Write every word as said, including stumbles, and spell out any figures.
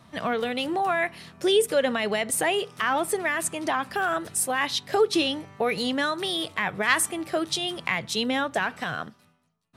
or learning more, please go to my website, allisonraskin.com slash coaching, or email me at raskincoaching at gmail dot com.